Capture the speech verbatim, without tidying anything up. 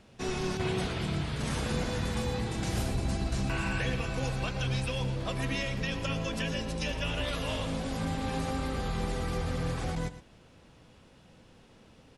बेवकूफ बदतमीजों, अभी भी एक देवता को चैलेंज किए जा रहे हो।